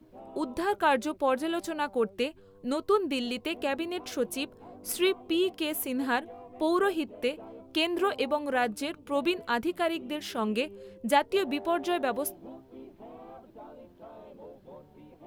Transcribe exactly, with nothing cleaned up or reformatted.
উদ্ধারকার্য পর্যালোচনা করতে নতুন দিল্লিতে ক্যাবিনেট সচিব শ্রী পি কে সিনহার পৌরোহিত্যে কেন্দ্র এবং রাজ্যের প্রবীণ আধিকারিকদের সঙ্গে জাতীয় বিপর্যয় ব্যবস্থা